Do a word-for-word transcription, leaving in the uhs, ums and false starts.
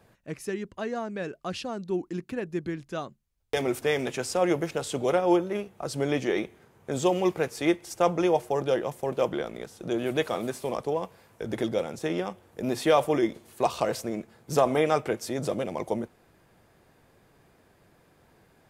Ekser jibqa' jagħmel għax għandu l-kredibilità. Hemm il-ftehim neċessarju biex nassiguraw li għażmien li ġej nżommu l-prezzijiet stabbli u affordabbli għan-nies. Dik għal nistgħu nagħtuha dik il-garanzija, in-nies jafu li fl-aħħar snin żammejna l-prezzijiet, żammejna mal-Komitat.